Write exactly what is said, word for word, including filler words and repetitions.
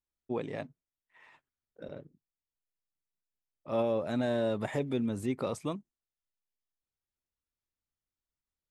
اول يعني. اه. آه، انا بحب المزيكا اصلا.